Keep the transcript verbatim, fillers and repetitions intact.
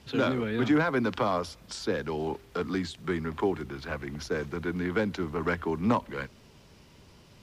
No, anyway, yeah. But you have in the past said, or at least been reported as having said, that in the event of a record not going